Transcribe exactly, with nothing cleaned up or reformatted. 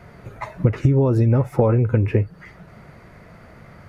But he was in a foreign country.